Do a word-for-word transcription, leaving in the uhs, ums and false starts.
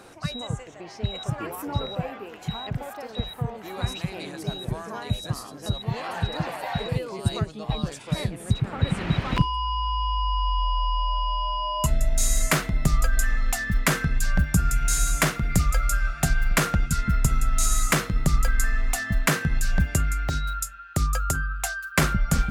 Smoke could be seen from blocks away, and protesters hurled trash cans and flash bombs of war working industry in return. Partisan fight.